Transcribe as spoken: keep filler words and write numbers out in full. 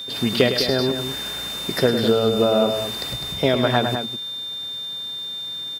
rejects him because of uh, him having